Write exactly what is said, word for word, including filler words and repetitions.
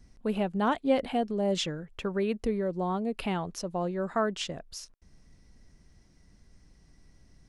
We have not yet had leisure to read through your long accounts of all your hardships.